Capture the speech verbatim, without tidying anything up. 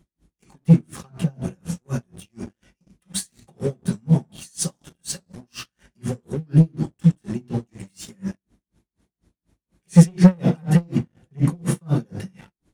Écoutez le fracas de la voix de Dieu et tous ces grondements qui sortent de sa bouche et vont rouler dans toute l'étendue du ciel. Ces éclairs atteignent les confins de la terre.